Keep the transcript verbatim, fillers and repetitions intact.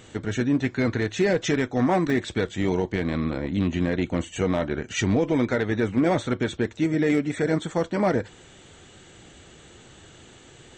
președinte, că între ceea ce recomandă experții europeni în inginerii constituționale și modul în care vedeți dumneavoastră perspectivele, e o diferență foarte mare.